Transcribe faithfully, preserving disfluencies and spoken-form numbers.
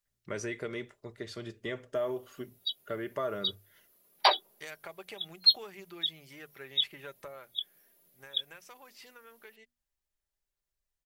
Mas aí também, por questão de tempo, tá, eu fui, acabei parando. É, acaba que é muito corrido hoje em dia pra gente que já tá, né, nessa rotina mesmo que a gente